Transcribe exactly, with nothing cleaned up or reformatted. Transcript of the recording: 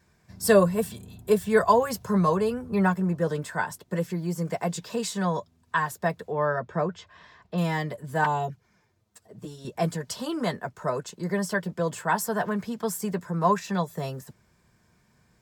So if if you're always promoting, you're not going to be building trust. But if you're using the educational aspect or approach and the the entertainment approach, you're going to start to build trust so that when people see the promotional things,